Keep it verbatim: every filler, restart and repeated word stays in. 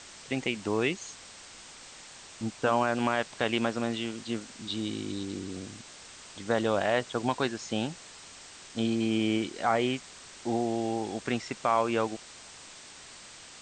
trinta e dois. Então é numa época ali mais ou menos de, de, de, de Velho Oeste, alguma coisa assim. E aí o, o principal e algum